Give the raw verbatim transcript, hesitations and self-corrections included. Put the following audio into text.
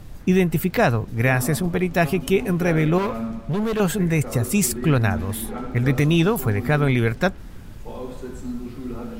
identificado gracias a un peritaje que reveló números de chasis clonados. El detenido fue dejado en libertad